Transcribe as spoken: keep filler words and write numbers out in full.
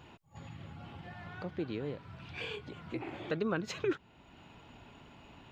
Kok video ya? Tadi mana sih?